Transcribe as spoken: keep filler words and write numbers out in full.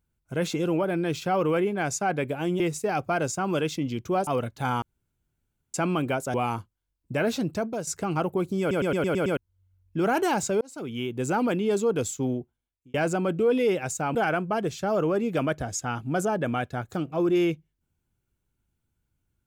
Rashin irin waɗannan shawarwari na sa daga an yi sai a fara samun rashin jituwa aurata, musamman ga tsawa da rashin tabbas kan harkokin yau. Lura da sauye-sauye da zamani ya zo da su, ya zama dole a samu wuraren ba da shawarwari ga matasa, maza da mata kan aure.